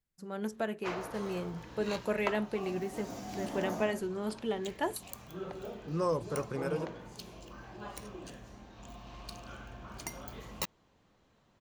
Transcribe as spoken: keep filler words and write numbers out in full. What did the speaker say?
humanos para que ellos también pues no corrieran peligro y se, se fueran para esos nuevos planetas. No, pero primero yo